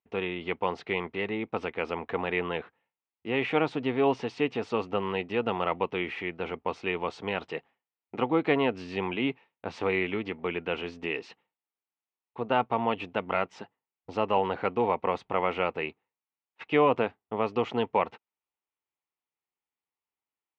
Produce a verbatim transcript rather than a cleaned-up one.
территории Японской империи по заказам Камариных. Я еще раз удивился сети, созданной дедом и работающей даже после его смерти. Другой конец земли, а свои люди были даже здесь. «Куда помочь добраться?» — задал на ходу вопрос провожатый. «В Киото, воздушный порт».